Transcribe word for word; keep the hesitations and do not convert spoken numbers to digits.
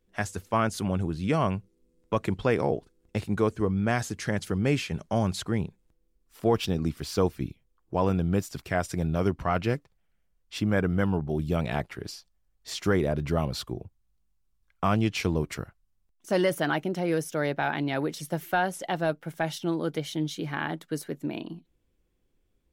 has to find someone who is young but can play old and can go through a massive transformation on screen. Fortunately for Sophie, while in the midst of casting another project, she met a memorable young actress straight out of drama school, Anya Chalotra. So listen, I can tell you a story about Anya, which is the first ever professional audition she had was with me.